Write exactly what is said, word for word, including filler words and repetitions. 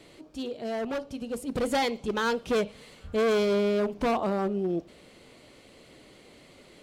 Molti, eh, molti di questi presenti, ma anche eh, un po' um,